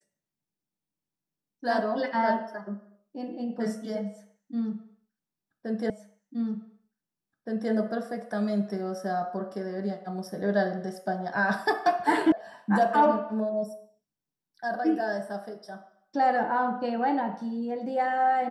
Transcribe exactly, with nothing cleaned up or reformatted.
Claro, la, claro, claro. En, en cosillas. Mm, te entiendo, mm, te entiendo perfectamente, o sea, porque deberíamos celebrar el de España. Ah, ya Ah, tenemos sí, arraigada esa fecha. claro, aunque bueno, aquí el día